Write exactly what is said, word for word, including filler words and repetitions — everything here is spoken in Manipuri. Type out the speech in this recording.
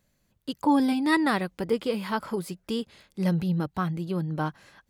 ꯏꯀꯣ ꯂꯥꯏꯅꯥ ꯅꯥꯔꯛꯄꯗꯒꯤ ꯑꯩꯍꯥꯛ ꯍꯧꯖꯤꯛꯇꯤ ꯂꯝꯕꯤ ꯃꯄꯥꯟꯗ ꯌꯣꯟꯕ